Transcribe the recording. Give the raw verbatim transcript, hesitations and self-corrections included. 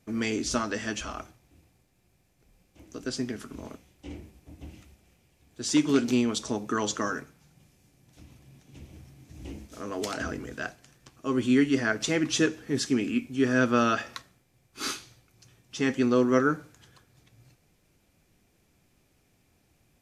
made Sonic the Hedgehog. Let that sink in for a moment. The sequel to the game was called Girls Garden. I don't know why the hell he made that. Over here you have Championship, excuse me, you have uh, Champion Load Runner.